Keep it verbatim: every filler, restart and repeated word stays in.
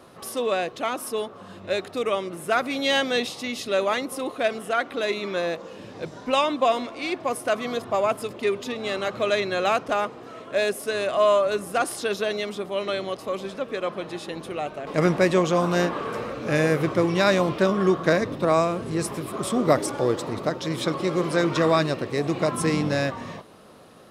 Psułę czasu, którą zawiniemy ściśle łańcuchem, zakleimy plombą i postawimy w Pałacu w Kiełczynie na kolejne lata z, o, z zastrzeżeniem, że wolno ją otworzyć dopiero po dziesięciu latach. Ja bym powiedział, że one wypełniają tę lukę, która jest w usługach społecznych, tak? Czyli wszelkiego rodzaju działania takie edukacyjne,